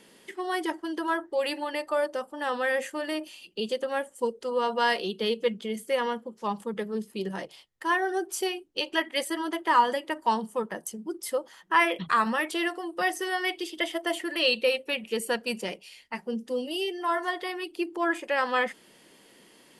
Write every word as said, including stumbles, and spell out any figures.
সময় যখন তোমার পড়ি মনে করো, তখন আমার আসলে এই যে তোমার ফতুয়া বা এই টাইপের ড্রেসে আমার খুব কমফোর্টেবল ফিল হয়। কারণ হচ্ছে এগুলা ড্রেসের মধ্যে একটা আলাদা একটা কমফোর্ট আছে, বুঝছো? আর আমার যেরকম পার্সোনালিটি সেটার সাথে আসলে এই টাইপের ড্রেস আপই যায়। এখন তুমি নর্মাল টাইমে কি পরো সেটা আমার